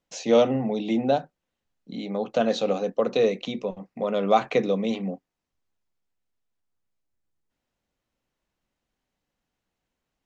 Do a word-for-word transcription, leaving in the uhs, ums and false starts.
muy linda y me gustan eso, los deportes de equipo. Bueno, el básquet lo mismo.